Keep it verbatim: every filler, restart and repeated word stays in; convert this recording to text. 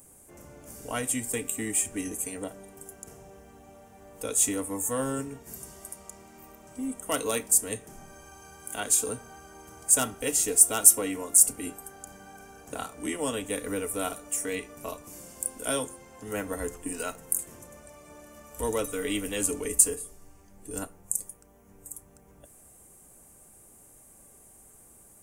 Why do you think you should be the King of it? Duchy of Auvergne. He quite likes me, actually. He's ambitious, that's why he wants to be that. We want to get rid of that trait, but I don't remember how to do that. Or whether there even is a way to do that.